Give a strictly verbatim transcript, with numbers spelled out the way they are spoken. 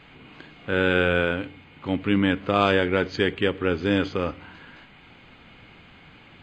É, cumprimentar e agradecer aqui a presença